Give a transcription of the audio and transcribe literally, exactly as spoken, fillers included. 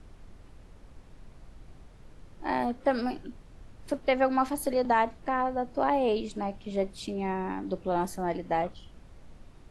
É, também. Tu teve alguma facilidade por causa da tua ex, né? Que já tinha dupla nacionalidade.